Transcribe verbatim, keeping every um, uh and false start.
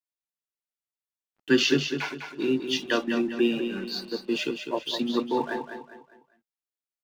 Bishop H W Payne is the Bishop of Singapore and